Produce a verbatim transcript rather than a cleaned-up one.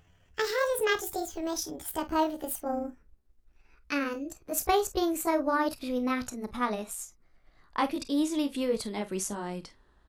I had His Majesty's permission to step over this wall, and, the space being so wide between that and the palace, I could easily view it on every side.